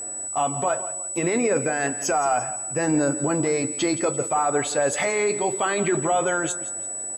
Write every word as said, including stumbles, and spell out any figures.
Um, but in any event, uh, then the, one day Jacob the father says, hey, go find your brothers.